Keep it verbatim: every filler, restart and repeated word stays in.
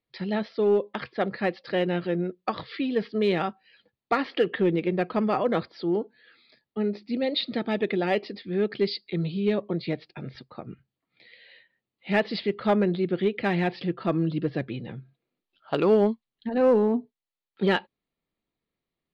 Thalasso, Achtsamkeitstrainerin, auch vieles mehr. Bastelkönigin, da kommen wir auch noch zu. Und die Menschen dabei begleitet, wirklich im Hier und Jetzt anzukommen. Herzlich willkommen, liebe Rika, herzlich willkommen, liebe Sabine. Hallo. Hallo. Ja,